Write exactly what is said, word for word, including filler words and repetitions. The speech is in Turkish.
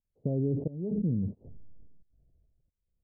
Sadece sen yok muymuş?